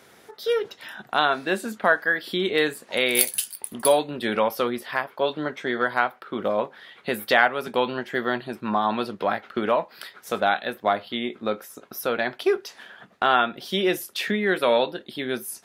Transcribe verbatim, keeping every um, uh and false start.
Cute. Um, this is Parker. He is a golden doodle, so he's half golden retriever, half poodle. His dad was a golden retriever and his mom was a black poodle, so that is why he looks so damn cute. Um, he is two years old. He was